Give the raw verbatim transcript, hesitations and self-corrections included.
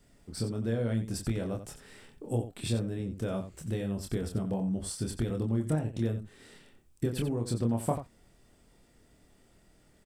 Men det har jag inte spelat och känner inte att det är något spel som jag bara måste spela. De har ju verkligen, jag tror också att de har fattat